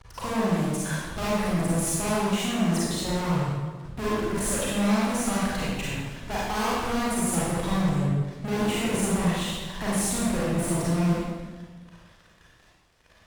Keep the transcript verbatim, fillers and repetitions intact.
Pyramids, balconies and spiraling chimneys which there are, built with such marvellous architecture that art prides itself upon them, nature is abashed, and stupa is into